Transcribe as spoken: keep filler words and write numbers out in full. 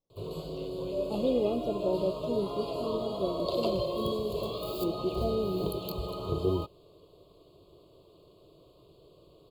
aho urubanza rwagatsinzwe cyangwa rwagakemutse neza leta itaremera